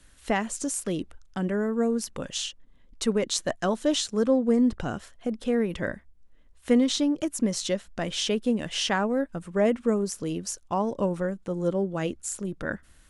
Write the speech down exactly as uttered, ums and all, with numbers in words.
fast asleep under a rose bush, to which the elfish little wind puff had carried her, finishing its mischief by shaking a shower of red rose leaves all over the little white sleeper.